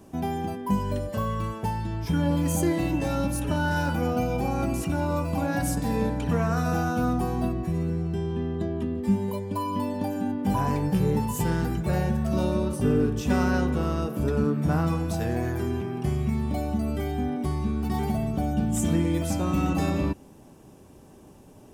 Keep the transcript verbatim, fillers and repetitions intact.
Tracing of spiral on snow-crested brow, blankets and bedclothes, the child of the mountain sleeps on a